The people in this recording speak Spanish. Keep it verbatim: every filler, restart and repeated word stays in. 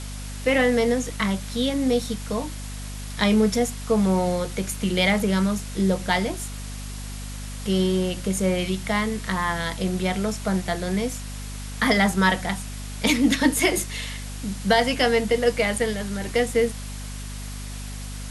Pero al menos aquí en México hay muchas como textileras, digamos, locales que, que se dedican a enviar los pantalones a las marcas. Entonces, básicamente lo que hacen las marcas es